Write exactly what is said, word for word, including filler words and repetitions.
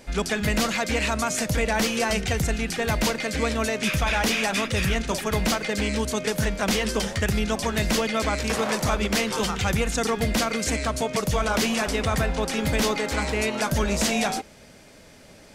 Lo que el menor Javier jamás esperaría es que al salir de la puerta el dueño le dispararía. No te miento, fueron un par de minutos de enfrentamiento. Terminó con el dueño abatido en el pavimento. Javier se robó un carro y se escapó por toda la vía. Llevaba el botín pero detrás de él la policía.